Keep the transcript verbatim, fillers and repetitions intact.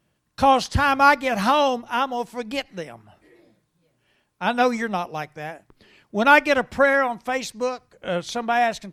Because time I get home, I'm going to forget them. I know you're not like that. When I get a prayer on Facebook, uh, somebody asking